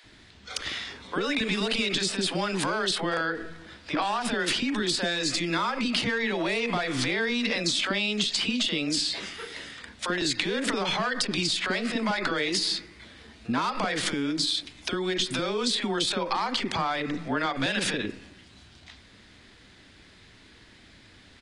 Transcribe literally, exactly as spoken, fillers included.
We're really going to be looking at just this one verse where the author of Hebrews says, "Do not be carried away by varied and strange teachings, for it is good for the heart to be strengthened by grace, not by foods, through which those who were so occupied were not benefited."